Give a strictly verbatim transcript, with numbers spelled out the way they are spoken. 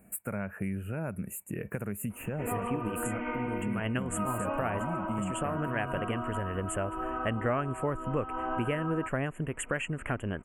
страха и жадности, который сейчас находится на уровне To my no small surprise, Mister Solomon Rapid again presented himself, and drawing forth the book, began with a triumphant expression of countenance.